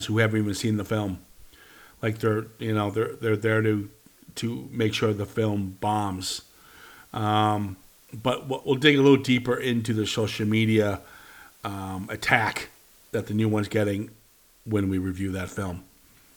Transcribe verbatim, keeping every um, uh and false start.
who haven't even seen the film. Like they're, you know, they're they're there to to make sure the film bombs. Um, but we'll dig a little deeper into the social media um, attack that the new one's getting when we review that film.